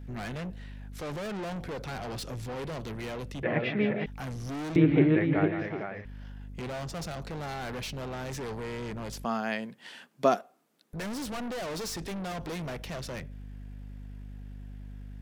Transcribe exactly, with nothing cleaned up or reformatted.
right? And then for a very long period of time, I was avoidant of the reality. Actually, I really hate that guy. That guy. You know, so I was like, okay lah, I rationalize it away, you know, it's fine. But there was this one day, I was just sitting down playing my cat, I was like,